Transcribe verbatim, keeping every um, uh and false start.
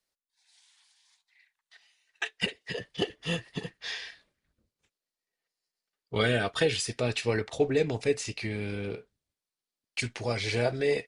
Ouais, après, je sais pas, tu vois, le problème, en fait, c'est que tu pourras jamais